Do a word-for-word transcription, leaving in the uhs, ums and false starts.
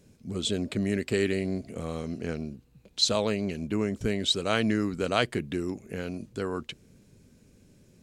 was in communicating um, and selling and doing things that I knew that I could do, and there were t-